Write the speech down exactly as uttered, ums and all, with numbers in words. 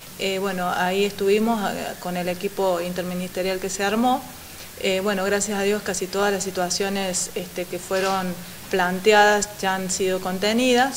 Eh, bueno, ahí estuvimos con el equipo interministerial que se armó. Eh, bueno, gracias a Dios casi todas las situaciones este, que fueron planteadas ya han sido contenidas.